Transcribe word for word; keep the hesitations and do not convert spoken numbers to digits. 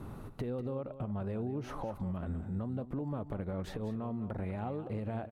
Theodor Amadeus Hoffmann, nom de pluma perquè el seu nom real era